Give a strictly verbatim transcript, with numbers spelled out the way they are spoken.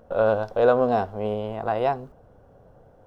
เออเฮ้ยแล้วมึงอ่ะมีอะไรยัง